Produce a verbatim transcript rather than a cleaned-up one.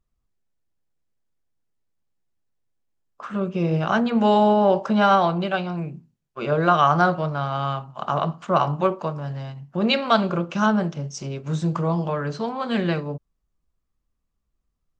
그러게. 아니, 뭐, 그냥 언니랑 형 뭐 연락 안 하거나, 뭐 아- 앞으로 안 볼 거면은 본인만 그렇게 하면 되지. 무슨 그런 거를 소문을 내고.